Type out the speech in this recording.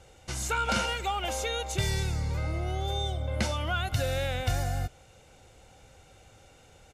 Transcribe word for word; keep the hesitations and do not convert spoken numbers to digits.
Somebody gonna shoot you.